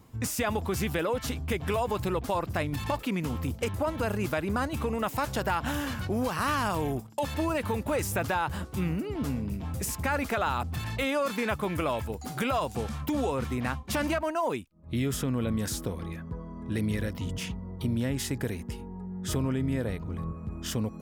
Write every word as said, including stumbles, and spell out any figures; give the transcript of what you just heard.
Siamo così veloci che Glovo te lo porta in pochi minuti e quando arriva rimani con una faccia da wow! Oppure con questa da mmm! Scarica l'app e ordina con Glovo. Glovo, tu ordina, ci andiamo noi! Io sono la mia storia, le mie radici, i miei segreti, sono le mie regole, sono